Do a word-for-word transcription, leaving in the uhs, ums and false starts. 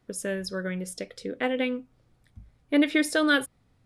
says we're going to stick to editing. And if you're still not